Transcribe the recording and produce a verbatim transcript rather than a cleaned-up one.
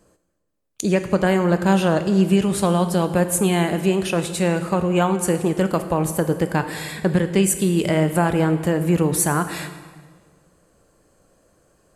Jak podają lekarze i wirusolodzy, obecnie większość chorujących nie tylko w Polsce dotyka brytyjski wariant wirusa.